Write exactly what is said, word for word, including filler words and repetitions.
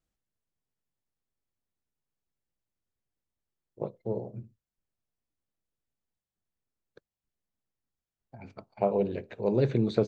و- هقول لك والله في المسلسل